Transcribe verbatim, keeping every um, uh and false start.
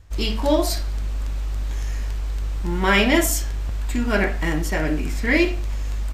equals minus two hundred seventy-three